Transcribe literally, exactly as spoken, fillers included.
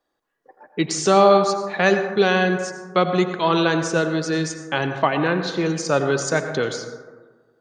It serves health plans, public online services, and financial service sectors.